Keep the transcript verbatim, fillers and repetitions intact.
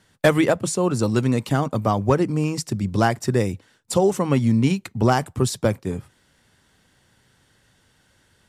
Every episode is a living account about what it means to be Black today, told from a unique Black perspective.